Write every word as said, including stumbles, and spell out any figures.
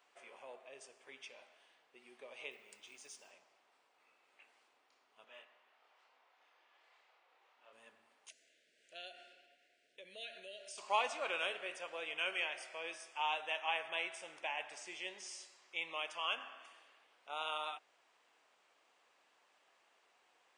for your help as a preacher, that you go ahead of me in Jesus' name. Amen. Amen. Uh, it might not surprise you, I don't know, depends how well you know me, I suppose, uh, that I have made some bad decisions in my time. Uh,